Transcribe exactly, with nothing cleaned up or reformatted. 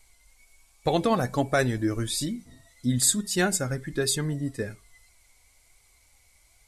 Pendant la campagne de Russie, il soutient sa réputation militaire.